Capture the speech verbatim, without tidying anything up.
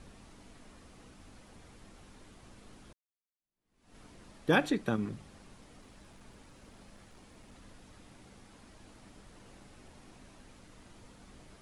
Gerçekten mi?